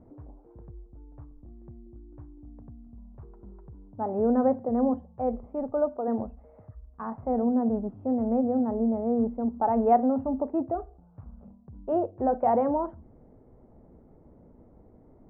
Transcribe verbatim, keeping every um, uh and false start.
Vale, y una vez tenemos el círculo, podemos hacer una división en medio, una línea de división para guiarnos un poquito, y lo que haremos